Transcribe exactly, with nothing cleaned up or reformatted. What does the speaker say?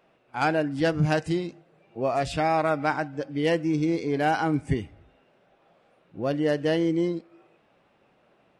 على الجبهة وأشار بعد بيده إلى أنفه، واليدين